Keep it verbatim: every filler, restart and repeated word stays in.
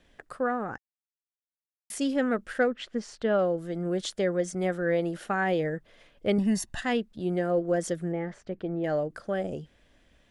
cry. See him approach the stove in which there was never any fire, and whose pipe, you know, was of mastic and yellow clay.